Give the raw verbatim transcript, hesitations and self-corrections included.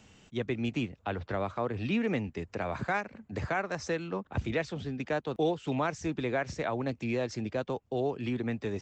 y a permitir a los trabajadores libremente trabajar, dejar de hacerlo, afiliarse a un sindicato o sumarse y plegarse a una actividad del sindicato o libremente decidir.